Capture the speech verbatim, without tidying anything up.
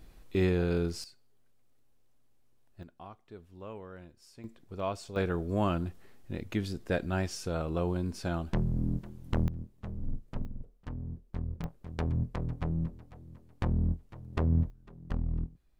is an octave lower, and it's synced with oscillator one, and it gives it that nice uh, low end sound.